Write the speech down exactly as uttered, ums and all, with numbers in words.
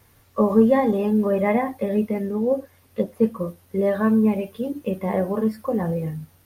Ogia lehengo erara egiten dugu etxeko legamia-rekin eta egurrezko labean.